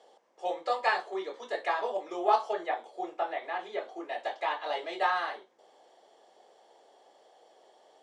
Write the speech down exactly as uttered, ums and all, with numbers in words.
ผมต้องการคุยกับผู้จัดการเพราะผมรู้ว่าคนอย่างคุณตำแหน่งหน้าที่อย่างคุณเนี่ยจัดการอะไรไม่ได้